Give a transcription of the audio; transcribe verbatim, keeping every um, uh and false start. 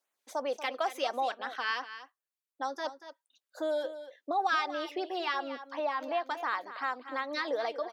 สวีทกันก็เสียหมดนะคะน้องจะคือเมื่อวานนี้พี่พยายามพยายามเรียกประสานทางพนักงานหรืออะไรก็